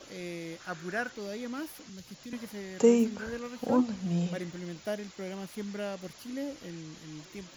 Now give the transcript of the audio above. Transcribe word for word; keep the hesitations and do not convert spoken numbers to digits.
eh, apurar todavía más las gestiones que se realizan desde la región para implementar el programa Siembra por Chile en el tiempo